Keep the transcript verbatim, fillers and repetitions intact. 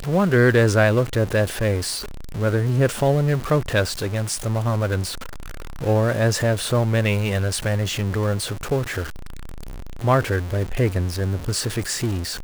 I wondered, as I looked at that face, whether he had fallen in protest against the Mohammedans, or, as have so many in a Spanish endurance of torture, martyred by pagans in the Pacific seas.